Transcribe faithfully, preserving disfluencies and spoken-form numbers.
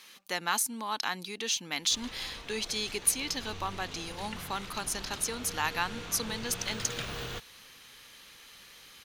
Der Massenmord an jüdischen Menschen durch die gezieltere Bombardierung von Konzentrationslagern, zumindest in